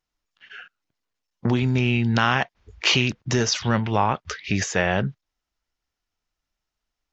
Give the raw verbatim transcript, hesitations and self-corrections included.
"We need not keep this room locked," he said.